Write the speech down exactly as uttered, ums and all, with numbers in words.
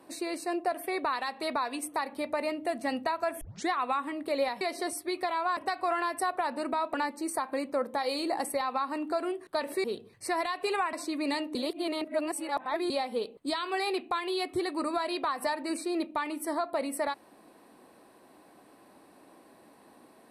Association तर्फे बारा ते बावीस तारखेपर्यंत जनता कर्फ्यूचे आवाहन केले आहे। यशस्वी करावा, आता कोरोनाचा प्रादुर्भाव कोणाची साखळी तोडता येईल असे आवाहन करून कर्फ्यू शहरातील वाढशी विनंती घेण्यात आहे। यामुळे निप्पाणी येथील गुरुवारी बाजार दिवशी निप्पाणीसह परिसरात